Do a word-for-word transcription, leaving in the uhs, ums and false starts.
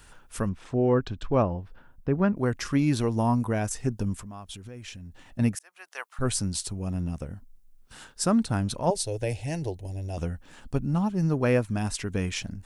From four to twelve, they went where trees or long grass hid them from observation, and exhibited their persons to one another. Sometimes also they handled one another, but not in the way of masturbation.